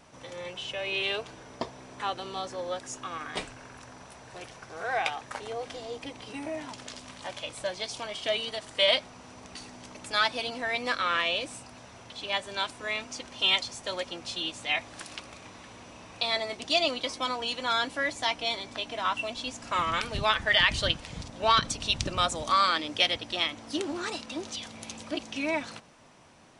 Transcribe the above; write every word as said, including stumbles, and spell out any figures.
and show you how the muzzle looks on. Good girl. You okay? Good girl. Okay, so just want to show you the fit. It's not hitting her in the eyes. She has enough room to pant. She's still licking cheese there. And in the beginning, we just want to leave it on for a second and take it off when she's calm. We want her to actually want to keep the muzzle on and get it again. You want it, don't you? Good girl.